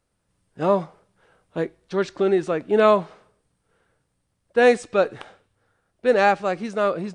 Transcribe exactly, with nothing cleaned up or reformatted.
No, like George Clooney is like, you know, thanks, but Ben Affleck, he's not, he's